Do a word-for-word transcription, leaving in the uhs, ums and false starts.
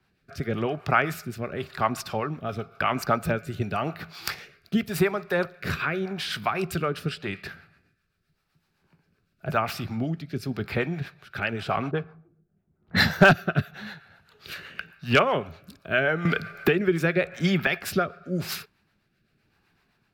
Lobpreis, das war echt ganz toll, also ganz, ganz herzlichen Dank. Gibt es jemanden, der kein Schweizerdeutsch versteht? Er darf sich mutig dazu bekennen, keine Schande. Ja, ähm, dann würde ich sagen, ich wechsle auf